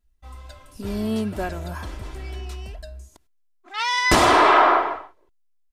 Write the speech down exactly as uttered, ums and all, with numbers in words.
いいんだろう。